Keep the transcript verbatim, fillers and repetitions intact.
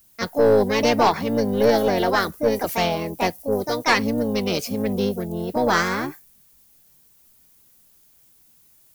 กูไม่ได้บอกให้มึงเลือกเลยระหว่างเพื่อนกับแฟนแต่กูต้องการให้มึง manage ให้มันดีกว่านี้ปะวะ